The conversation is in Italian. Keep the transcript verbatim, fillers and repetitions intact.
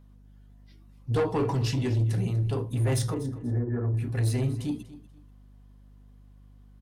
Dopo il Concilio di Trento, i vescovi si resero più presenti